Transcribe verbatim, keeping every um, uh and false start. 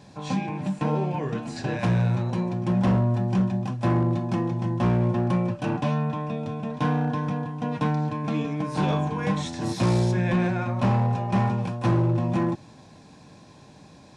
Cheap for a town. Means of which to sell.